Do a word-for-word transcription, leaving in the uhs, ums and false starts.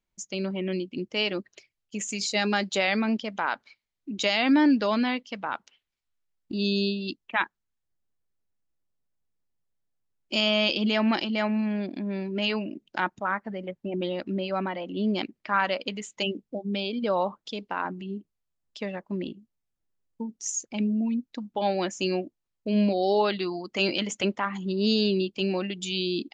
tem no Reino Unido inteiro, que se chama German Kebab. German Doner Kebab. E ca- é, ele é uma, ele é um, um meio, a placa dele assim, é meio, meio amarelinha. Cara, eles têm o melhor kebab que eu já comi. Putz, é muito bom, assim, o, o molho, tem, eles têm tahine, tem molho de